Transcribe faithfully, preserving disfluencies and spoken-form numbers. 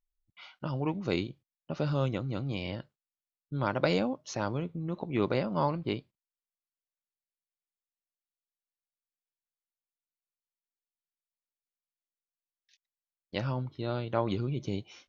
Nó hông có đúng vị, nó phải hơi nhẫn nhẫn nhẹ, nhưng mà nó béo, xào với nước cốt dừa béo ngon lắm chị. Dạ hông chị ơi, đâu dị hướng gì chị.